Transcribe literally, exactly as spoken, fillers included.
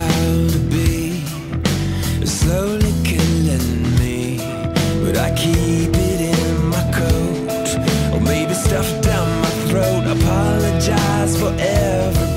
to be slowly killing me, but I keep it in my coat, or maybe stuffed down my throat. Apologize for every